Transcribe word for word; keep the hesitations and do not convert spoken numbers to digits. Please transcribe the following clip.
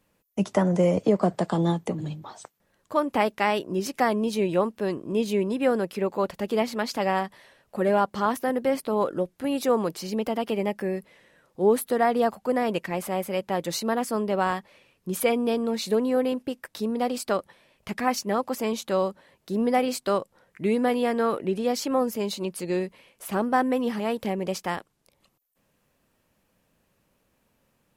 できたので良かったかなって思います。今大会にじかんにじゅうよんぷんにじゅうにびょうの記録を叩き出しましたが、これはパーソナルベストをろっぷん以上も縮めただけでなく、オーストラリア国内で開催された女子マラソンではにせんねんのシドニーオリンピック金メダリスト高橋尚子選手と銀メダリストルーマニアのリディア・シモン選手に次ぐさんばんめに速いタイムでした。